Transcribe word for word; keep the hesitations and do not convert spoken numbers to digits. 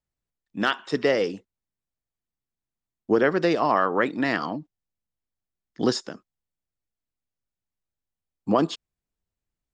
not today, whatever they are right now, list them. Once